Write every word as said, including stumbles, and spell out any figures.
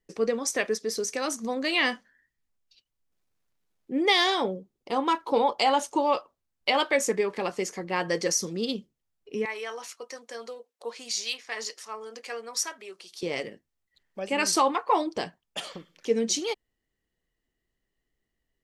poder mostrar para as pessoas que elas vão ganhar. Não, é uma con ela ficou ela percebeu que ela fez cagada de assumir, e aí ela ficou tentando corrigir, faz falando que ela não sabia o que que era. Mas Que era mas só uma conta, que não tinha